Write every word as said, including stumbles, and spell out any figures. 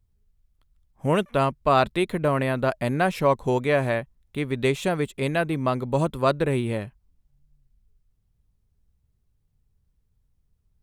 ਹੁਣ ਤਾਂ ਭਾਰਤੀ ਖਿਡੌਣਿਆਂ ਦਾ ਏਨਾ ਸ਼ੌਕ ਹੋ ਗਿਆ ਹੈ ਕਿ ਵਿਦੇਸ਼ਾਂ ਵਿੱਚ ਇਨ੍ਹਾਂ ਦੀ ਮੰਗ ਬਹੁਤ ਵਧ ਰਹੀ ਹੈ।